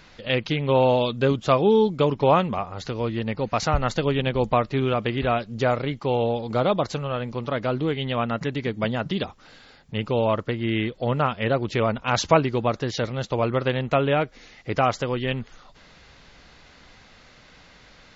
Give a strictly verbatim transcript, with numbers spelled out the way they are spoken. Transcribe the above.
Ekingo deutzagu gaurkoan, ba, astegoieneko, pasan astegoieneko partidura begira jarriko gara, Bartzelonaren kontra galdu egin eban Atletikek, baina tira. Niko aurpegi ona erakutsi eban aspaldiko partez Ernesto Valverderen taldeak, eta astegoien